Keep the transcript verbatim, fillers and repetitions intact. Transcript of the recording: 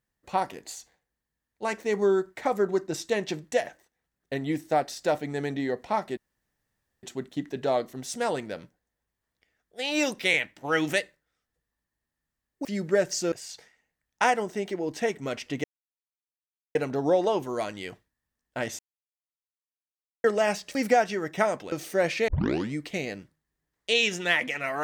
pockets, like they were covered with the stench of death, and you thought stuffing them into your pockets would keep the dog from smelling them. You can't prove it. With a few breaths of this, I don't think it will take much to get them to roll over on you. I said, your last, we've got your accomplice of fresh air you can. He's not gonna